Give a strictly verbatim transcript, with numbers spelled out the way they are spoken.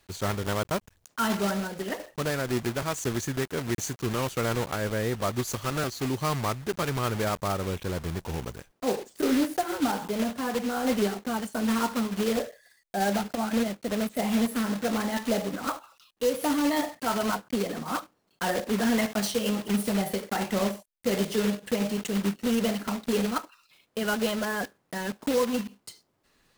සුසාන්ට නැවතත් ආයිබෝන් මధుර. හොඳයි නදී දෙදහස් විසි දෙක විසි තුන ඔස්ට්‍රේලියානු අයවැයේ බදු සහන සුළු හා මධ්‍ය පරිමාණ ව්‍යාපාරවලට ලැබෙන්නේ කොහොමද? ඔව් සුළු සහ මධ්‍යම පරිමාණ ව්‍යාපාර සඳහා පහුගිය වකවානුවේ ඇත්තටම සෑහෙන සහන ප්‍රමාණයක් ලැබුණා. ඒ සහන තවමත් තියෙනවා. අර උදාහරණයක් වශයෙන් instant asset write-off thirty June twenty twenty-three වෙනකම් තියෙනවා. ඒ වගේම COVID